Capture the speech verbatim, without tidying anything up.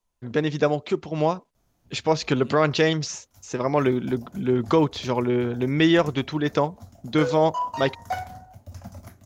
bien évidemment que pour moi, je pense que LeBron James, c'est vraiment le, le, le GOAT, genre le, le meilleur de tous les temps, devant Mike.